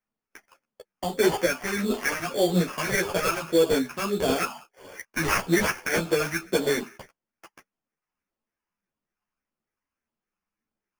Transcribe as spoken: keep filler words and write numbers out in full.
Auch das Vertilgen einer ohne Fangezahne vor dem Panda ist nicht eindeutig belegt.